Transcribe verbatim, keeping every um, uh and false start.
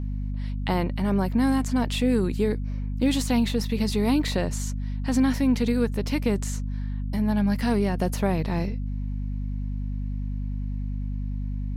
And and I'm like, no, that's not true. You're you're just anxious because you're anxious. It has nothing to do with the tickets. And then I'm like, oh yeah, that's right. I